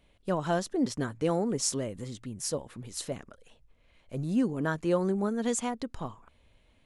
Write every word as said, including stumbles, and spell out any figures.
Your husband is not the only slave that has been sold from his family, and you are not the only one that has had to part.